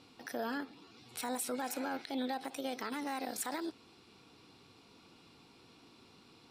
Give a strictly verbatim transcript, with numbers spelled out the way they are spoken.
हाँ साला सुबह सुबह उठ के नूरापति के गाना गा रहे हो, शर्म